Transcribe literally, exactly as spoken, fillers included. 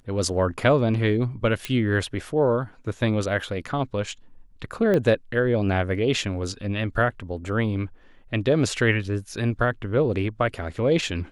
It was Lord Kelvin who, but a few years before the thing was actually accomplished, declared that aerial navigation was an impracticable dream and demonstrated its impracticability by calculation.